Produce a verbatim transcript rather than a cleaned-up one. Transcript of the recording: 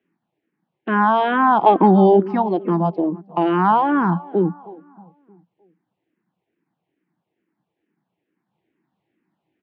아. 어어 기억났다. 맞아. 아. 어.